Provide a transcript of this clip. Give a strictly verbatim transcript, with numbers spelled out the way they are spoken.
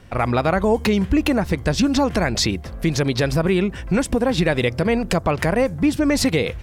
Rambla d'Aragó que impliquen afectacions al trànsit. Fins a mitjans d'abril no es podrà girar directament cap al carrer Bisbe Meseguer.